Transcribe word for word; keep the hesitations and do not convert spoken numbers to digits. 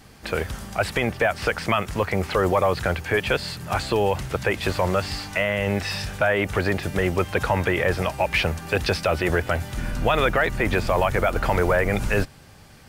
Too. I spent about six months looking through what I was going to purchase. I saw the features on this and they presented me with the Kombi as an option. It just does everything. One of the great features I like about the Kombi wagon is